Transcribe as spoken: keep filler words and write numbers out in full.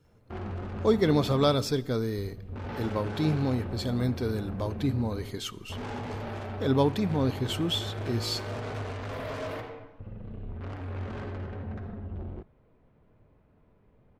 Hoy queremos hablar acerca de el bautismo y especialmente del bautismo de Jesús. El bautismo de Jesús es